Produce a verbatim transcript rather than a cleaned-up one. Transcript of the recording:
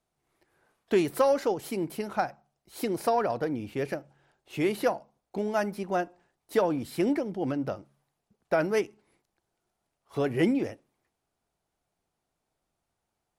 对遭受性侵害、性骚扰的女学生，学校、公安机关、教育行政部门等单位和人员